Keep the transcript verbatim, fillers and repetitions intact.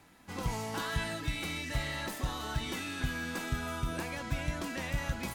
I'll be there for you, like I've been there before.